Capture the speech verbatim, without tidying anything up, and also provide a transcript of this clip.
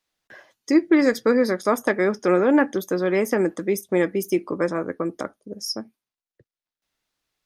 Tüüpiliseks põhjuseks lastega juhtunud õnnetustes oli esemete pistmine pistikupesade kontaktidesse.